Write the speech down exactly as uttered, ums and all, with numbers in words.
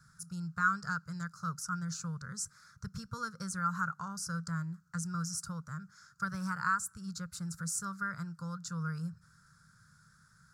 being bound up in their cloaks on their shoulders. The people of Israel had also done as Moses told them, for they had asked the Egyptians for silver and gold jewelry,